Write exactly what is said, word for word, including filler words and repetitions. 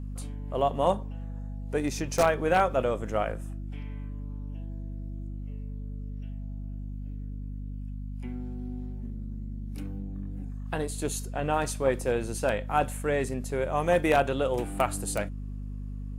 a lot more, but you should try it without that overdrive. And it's just a nice way to, as I say, add phrase into it, or maybe add a little faster second.